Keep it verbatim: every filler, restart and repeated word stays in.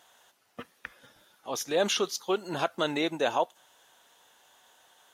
Aus Lärmschutzgründen hat man neben der Haupt